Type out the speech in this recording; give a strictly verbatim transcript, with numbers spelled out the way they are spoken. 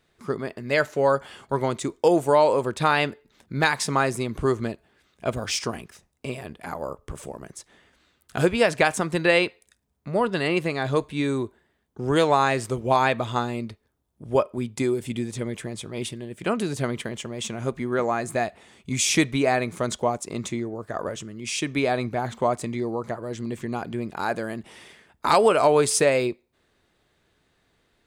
recruitment, and therefore we're going to overall, over time, maximize the improvement of our strength and our performance. I hope you guys got something today. More than anything, I hope you realize the why behind what we do if you do the Toe Make Transformation. And if you don't do the Toe Make Transformation, I hope you realize that you should be adding front squats into your workout regimen. You should be adding back squats into your workout regimen if you're not doing either. And I would always say